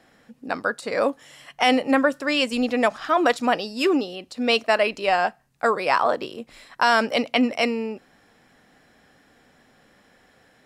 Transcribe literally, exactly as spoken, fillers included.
number two. And number three is you need to know how much money you need to make that idea a reality. Um, and, and, and